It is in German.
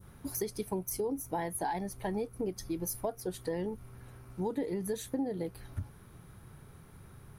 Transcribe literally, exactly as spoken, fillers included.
sich die Funktionsweise eines Planetengetriebes vorzustellen, wurde Ilse schwindelig.